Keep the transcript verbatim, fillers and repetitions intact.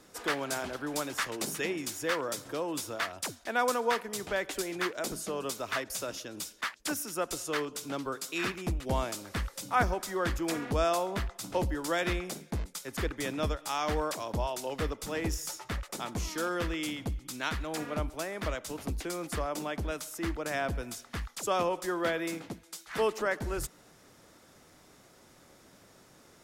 What's going on, everyone? It's Jose Zaragoza, and I want to welcome you back to a new episode of the Hype Sessions. This is episode number eighty-one. I hope you are doing well. Hope you're ready. It's going to be another hour of all over the place. I'm surely not knowing what I'm playing, but I pulled some tunes, so I'm like, let's see what happens. So I hope you're ready. Full track list.